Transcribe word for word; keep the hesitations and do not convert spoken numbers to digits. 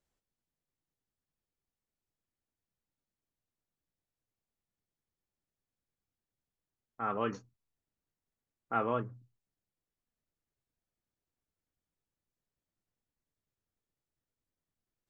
Ah, voglio, ah, voglio.